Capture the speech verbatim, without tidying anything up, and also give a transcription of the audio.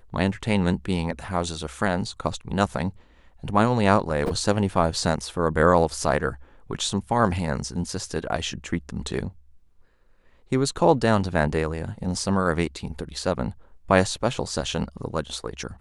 My entertainment, being at the houses of friends, cost me nothing, and my only outlay was seventy-five cents for a barrel of cider, which some farm hands insisted I should treat them to. He was called down to Vandalia in the summer of eighteen thirty-seven by a special session of the legislature.